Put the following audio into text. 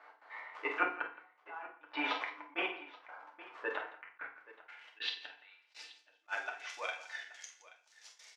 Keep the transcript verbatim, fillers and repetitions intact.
It is me that I study as my life work.